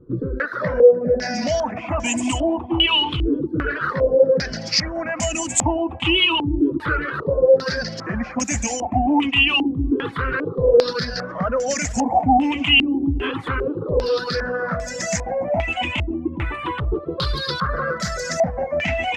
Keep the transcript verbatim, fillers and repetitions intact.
ما همه نوبیا جون منو تو بیا دل شده داغون بیا انار پرخون بیا